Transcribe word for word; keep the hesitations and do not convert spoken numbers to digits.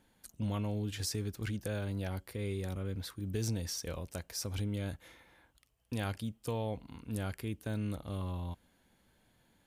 umanout, že si vytvoříte nějaký, já nevím, svůj biznis, jo, tak samozřejmě nějaký to, nějaký ten uh,